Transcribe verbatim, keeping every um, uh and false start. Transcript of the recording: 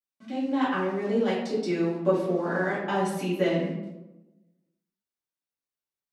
Thing that I really like to do before a season